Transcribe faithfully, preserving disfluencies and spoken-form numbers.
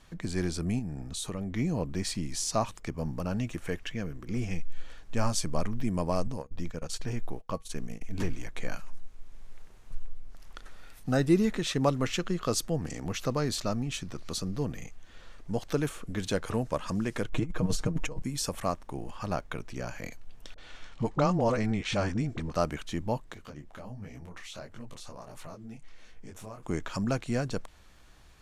कि ज़ेर ज़मीन सुरंगें और देसी साख्त के बम बनाने की फैक्ट्रियां भी मिली हैं, जहां से बारूदी मवाद और दीगर असलहे को कब्जे में ले लिया गया। नाइजीरिया के शिमाल मशरक़ी कस्बों में मुश्तबा इस्लामी शिद्दत पसंदों ने मुख्तलिफ गिरजाघरों पर हमले करके कम अज़ कम चौबीस अफराद को हलाक कर दिया है। हुक्काम और ऐनी शाहिदीन के मुताबिक चिबॉक के करीब गाँव में मोटरसाइकिलों पर सवार अफराद ने इतवार को एक हमला किया, जब